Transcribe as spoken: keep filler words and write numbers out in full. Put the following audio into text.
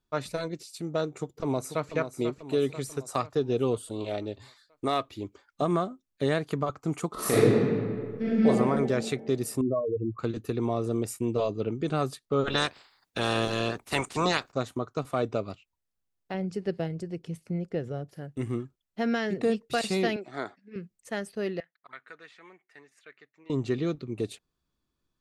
Başlangıç için ben çok da masraf yapmayayım. Gerekirse sahte deri olsun yani. Ne yapayım? Ama eğer ki baktım çok sevdim. Hı O hı. zaman gerçek derisini de alırım. Kaliteli malzemesini de alırım. Birazcık böyle eee temkinli yaklaşmakta fayda var. Bence de bence de kesinlikle zaten. Hı hı. Hemen Bir de ilk bir şey baştan. ha Hı, sen söyle. arkadaşımın tenis raketini inceliyordum geçen.